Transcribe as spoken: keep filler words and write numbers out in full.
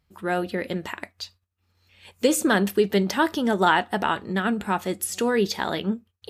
grow your impact. This month, we've been talking a lot about nonprofit storytelling,